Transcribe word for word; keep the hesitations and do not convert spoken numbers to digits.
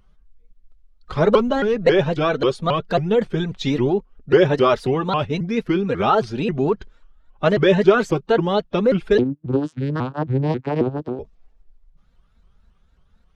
ખરબંદાએ બે હજાર દસમાં કન્નડ ફિલ્મ ચીરુ, બે હજાર સોળમાં હિન્દી ફિલ્મ રાઝ રીબૂટ અને બે હજાર સત્તરમાં તમિલ ફિલ્મ